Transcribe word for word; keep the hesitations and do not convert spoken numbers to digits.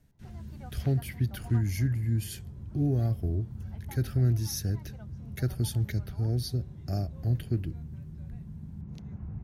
trente-huit rue Julius Hoarau, quatre-vingt-dix-sept, quatre cent quatorze à Entre-Deux